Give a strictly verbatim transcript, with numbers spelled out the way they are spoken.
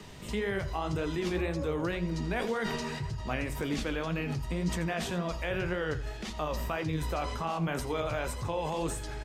here on the Leave It in the Ring Network. My name is Felipe Leon, international editor of fight news dot com, as well as co-host